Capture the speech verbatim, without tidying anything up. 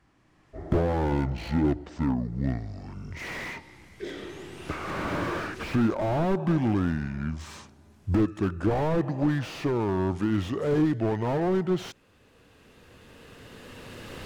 binds up their wounds. See, I believe that the God we serve is able not only to